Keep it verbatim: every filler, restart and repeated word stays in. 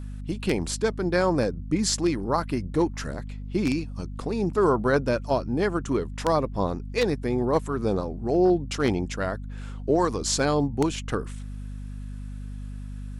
He came stepping down that beastly rocky goat track, he, a clean thoroughbred that ought never to have trod upon anything rougher than a rolled training track or the sound bush turf.